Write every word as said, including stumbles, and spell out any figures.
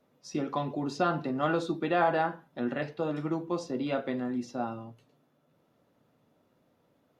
Si el concursante no lo superara, el resto del grupo sería penalizado.